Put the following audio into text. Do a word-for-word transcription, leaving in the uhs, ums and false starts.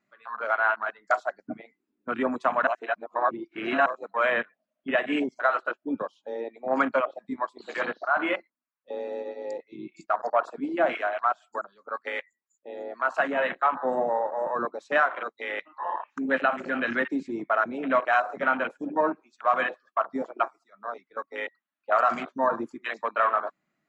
veníamos de ganar al Madrid en casa, que también nos dio mucha moral de forma vigilina de poder ir allí y sacar los tres puntos. Eh, en ningún momento nos sentimos inferiores a nadie eh, y, y tampoco al Sevilla, y además, bueno, yo creo que eh, más allá del campo o, o lo que sea, creo que es la afición del Betis, y para mí lo que hace grande el fútbol y se va a ver estos partidos es la afición, ¿no? Y creo que, que ahora mismo es difícil encontrar una mejor.